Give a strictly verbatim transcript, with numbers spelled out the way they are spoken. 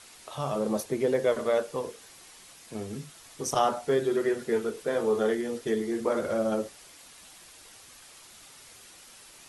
हाँ, अगर मस्ती के लिए कर रहा है तो हम्म, तो साथ पे जो जो गेम्स खेल सकते हैं वो सारे गेम्स खेल के एक बार